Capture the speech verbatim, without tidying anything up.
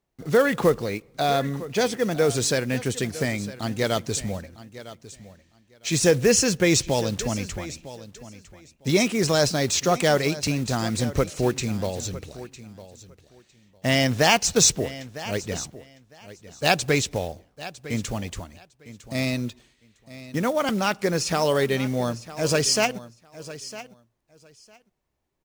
Very quickly, um, Jessica Mendoza said an interesting thing on Get Up this morning. She said, this is baseball in twenty twenty. The Yankees last night struck out eighteen times and put fourteen balls in play. And that's the sport right now. That's baseball in twenty twenty. And you know what I'm not going to tolerate anymore? As I said, as I said,